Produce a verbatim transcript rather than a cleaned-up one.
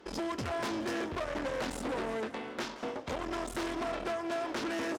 Put down the violence, boy. Who no see my down and please